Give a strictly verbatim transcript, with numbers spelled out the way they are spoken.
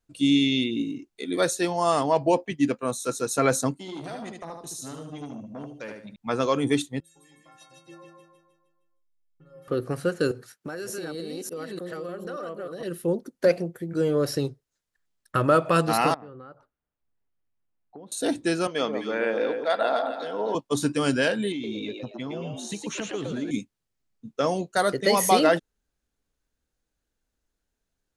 que ele vai ser uma, uma boa pedida para a nossa seleção, que realmente estava precisando de um bom técnico, mas agora o investimento foi com certeza. Mas assim, ele, eu acho que ele jogador da Europa, né? Ele foi o único técnico que ganhou, assim, a maior parte dos ah, campeonatos. Com certeza, meu amigo. É, o cara ganhou, pra você ter uma ideia, ele é campeão cinco Champions League. Então, o cara tem, tem uma bagagem.